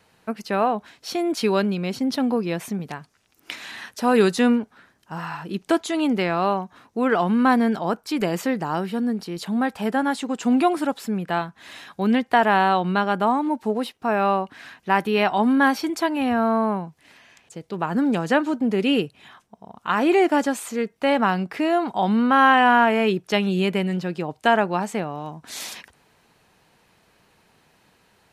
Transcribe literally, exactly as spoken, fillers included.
그렇죠. 신지원님의 신청곡이었습니다. 저 요즘 아, 입덧 중인데요. 울 엄마는 어찌 넷을 낳으셨는지 정말 대단하시고 존경스럽습니다. 오늘따라 엄마가 너무 보고 싶어요. 라디에 엄마 신청해요. 이제 또 많은 여자분들이 아이를 가졌을 때만큼 엄마의 입장이 이해되는 적이 없다라고 하세요.